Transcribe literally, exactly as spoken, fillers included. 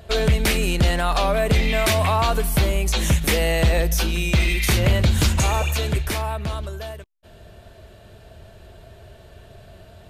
really mean, and I already know all the things they're teaching. Hopped in the car, mama let